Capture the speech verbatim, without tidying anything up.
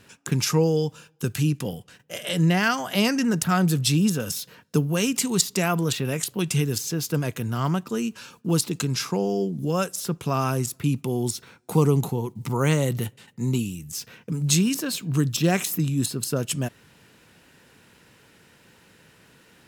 control the people. And now, and in the times of Jesus, the way to establish an exploitative system economically was to control what supplies people's quote-unquote bread needs. Jesus rejects the use of such methods.